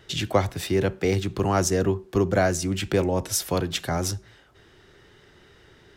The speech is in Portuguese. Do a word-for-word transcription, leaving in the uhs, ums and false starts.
de quarta-feira perde por um a zero para o Brasil de Pelotas fora de casa.